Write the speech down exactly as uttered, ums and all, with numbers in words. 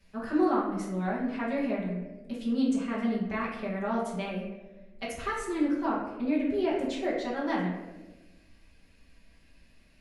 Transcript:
Now come along, Miss Laura, and have your hair done, if you mean to have any back hair at all today. It's past nine o'clock, and you're to be at the church at eleven.